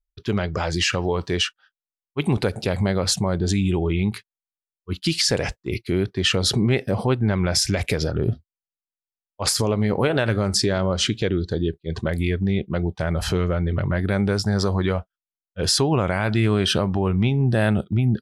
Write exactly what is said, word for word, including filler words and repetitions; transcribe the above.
tömegbázisa volt, és hogy mutatják meg azt majd az íróink, hogy kik szerették őt, és az hogy nem lesz lekezelő. Azt valami olyan eleganciával sikerült egyébként megírni, meg utána fölvenni, meg megrendezni, ez ahogy a szól a rádió, és abból minden, mind